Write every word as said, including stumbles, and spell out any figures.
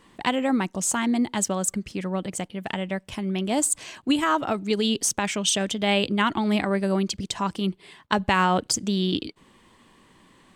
editor Michael Simon, as well as Computer World executive editor Ken Mingus. We have a really special show today. Not only are we going to be talking about the